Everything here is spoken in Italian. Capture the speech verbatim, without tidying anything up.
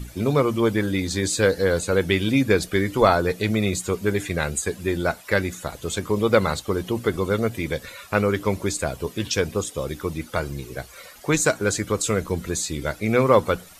Il numero due dell'ISIS eh, sarebbe il leader spirituale e ministro delle finanze della Califfato. Secondo Damasco, le truppe governative hanno riconquistato il centro storico di Palmira. Questa è la situazione complessiva. In Europa